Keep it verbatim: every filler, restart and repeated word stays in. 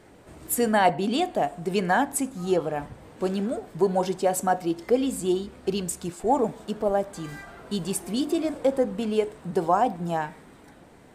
Цена билета двенадцать евро. По нему вы можете осмотреть Колизей, Римский форум и Палатин. И действителен этот билет два дня.